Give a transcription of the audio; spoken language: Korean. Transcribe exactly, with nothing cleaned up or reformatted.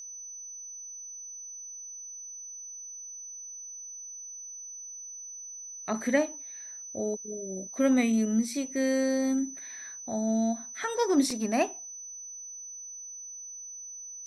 아, 그래? 어, 그러면 이 음식은, 어, 한국 음식이네?